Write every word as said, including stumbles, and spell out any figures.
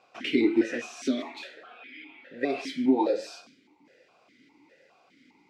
keep this as such. This was